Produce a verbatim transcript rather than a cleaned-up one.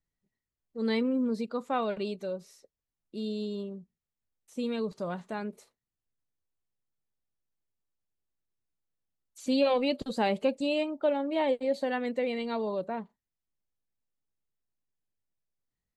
uno de mis músicos favoritos y sí, me gustó bastante. Sí, obvio, tú sabes que aquí en Colombia ellos solamente vienen a Bogotá.